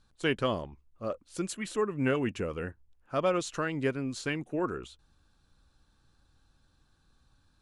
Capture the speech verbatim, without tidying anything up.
Say, Tom, uh, since we sort of know each other, how about us try and get in the same quarters?